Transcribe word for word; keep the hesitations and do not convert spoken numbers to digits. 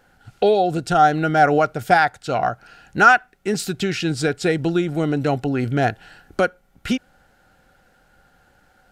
all the time, no matter what the facts are. Not institutions that say believe women, don't believe men.